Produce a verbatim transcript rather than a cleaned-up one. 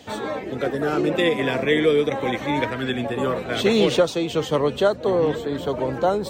Concatenadamente el arreglo de otras policlínicas también del interior. Sí, ya se hizo Cerro Chato, uh-huh. se hizo Constanza.